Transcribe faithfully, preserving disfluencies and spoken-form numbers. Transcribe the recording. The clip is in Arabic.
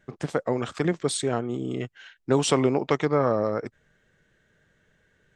نتفق او نختلف، بس يعني نوصل لنقطة كده